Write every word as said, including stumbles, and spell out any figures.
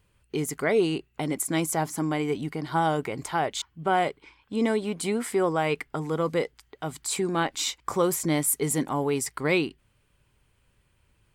is great, and it's nice to have somebody that you can hug and touch. But, you know, you do feel like a little bit of too much closeness isn't always great.